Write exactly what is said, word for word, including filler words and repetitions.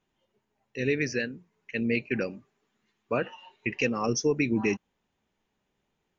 Television can make you dumb, but it can also be good education.